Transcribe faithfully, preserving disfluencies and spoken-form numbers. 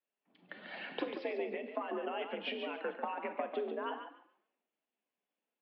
Police say they did find the knife in Schumacher's pocket, but do not